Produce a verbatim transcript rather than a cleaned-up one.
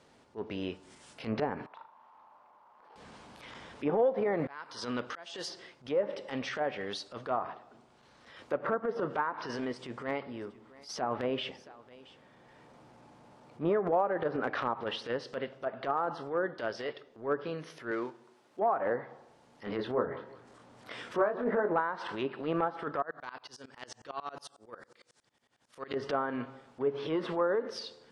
will be condemned. Behold here in baptism the precious gift and treasures of God. The purpose of baptism is to grant you salvation. Mere water doesn't accomplish this, but, it, but God's Word does it, working through water and His Word. For as we heard last week, we must regard baptism as God's work. For it is done with His words,